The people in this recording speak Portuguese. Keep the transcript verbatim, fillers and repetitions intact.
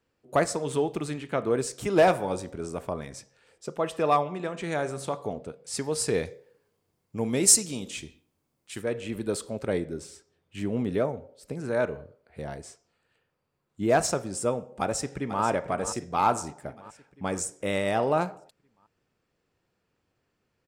quais são os outros indicadores que levam as empresas à falência. Você pode ter lá um milhão de reais na sua conta. Se você, no mês seguinte, tiver dívidas contraídas de um milhão, você tem zero reais. E essa visão parece primária, parece, parece básica, mas é ela